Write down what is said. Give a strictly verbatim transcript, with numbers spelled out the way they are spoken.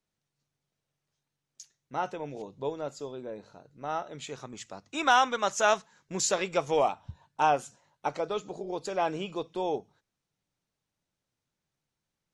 מה אתם אומרות? בואו נעצור רגע אחד. מה המשך המשפט? אם העם במצב מוסרי גבוה, אז הקדוש ברוך הוא רוצה להנהיג אותו